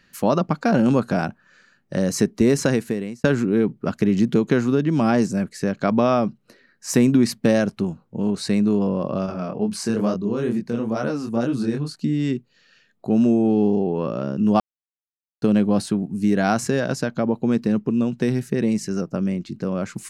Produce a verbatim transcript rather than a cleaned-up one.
foda pra caramba, cara. É, você ter essa referência, eu acredito eu que ajuda demais, né? Porque você acaba sendo esperto ou sendo uh, observador, evitando várias, vários erros que, como uh, no teu negócio virar, você, você acaba cometendo por não ter referência exatamente. Então, eu acho